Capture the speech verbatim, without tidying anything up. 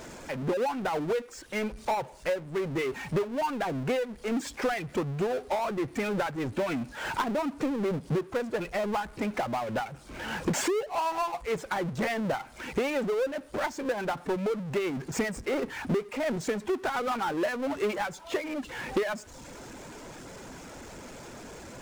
the one that wakes him up every day, the one that gave him strength to do all the things that he's doing. I don't think the, the president ever think about that. See all his agenda. He is the only president that promotes gays. Since he became, since two thousand eleven, he has changed, he has